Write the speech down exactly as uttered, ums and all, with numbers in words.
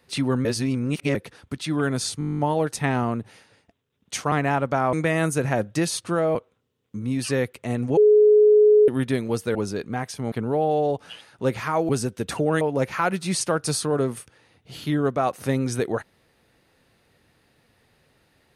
You were music, but you were in a smaller town trying out about bands that had distro music. And what were you doing? Was there, was it Maximum Rock and Roll? Like, how was it the touring? Like, how did you start to sort of hear about things that were